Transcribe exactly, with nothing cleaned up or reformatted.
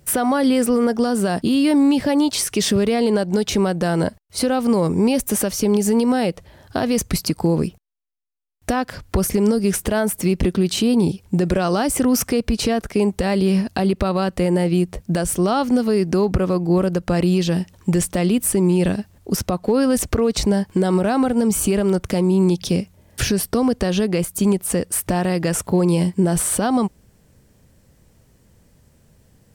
Сама лезла на глаза, и ее механически швыряли на дно чемодана. Все равно, место совсем не занимает, а вес пустяковый. Так, после многих странствий и приключений, добралась русская печатка Инталия, олиповатая на вид, до славного и доброго города Парижа, до столицы мира. Успокоилась прочно на мраморном сером надкаминнике, в шестом этаже гостиницы «Старая Гаскония», на самом